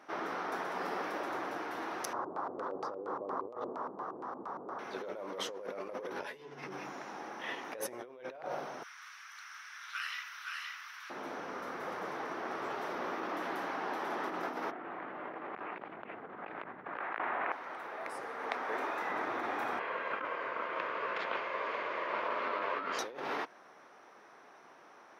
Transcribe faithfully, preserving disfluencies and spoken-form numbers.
যেখানে আমরা সবাই রান্না করে খাই। ক্যাচিং রুম এটা।